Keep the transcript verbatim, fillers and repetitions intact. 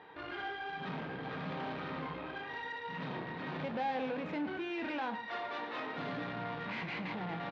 Che bello risentirla.